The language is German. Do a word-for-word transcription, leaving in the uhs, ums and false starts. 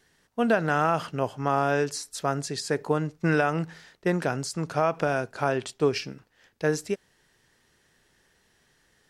Und danach nochmals zwanzig Sekunden lang den ganzen Körper kalt duschen. Das ist die